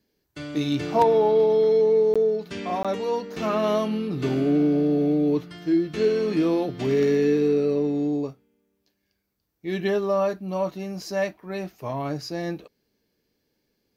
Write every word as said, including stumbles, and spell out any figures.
Behold, I will come, Lord, to do your will. You delight not in sacrifice, and